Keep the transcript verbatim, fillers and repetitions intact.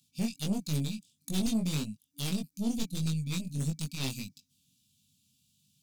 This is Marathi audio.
हे अणुकणी कोलंबियन आणि पूर्व कोलंबियन गृहीतके आहेत.